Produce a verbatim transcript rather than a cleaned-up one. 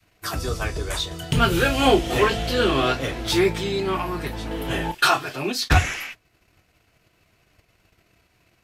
活用されてるらしい。まあでもこれっていうのは樹液なわけでしょ。カーペットの虫か。